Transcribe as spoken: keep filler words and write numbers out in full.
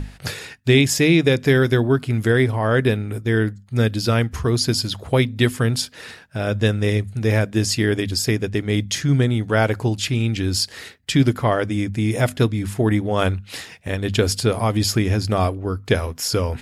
They say that they're they're working very hard, and their the design process is quite different uh, than they they had this year. They just say that they made too many radical changes to the car, the the F W forty-one, and it just uh, obviously has not worked out. So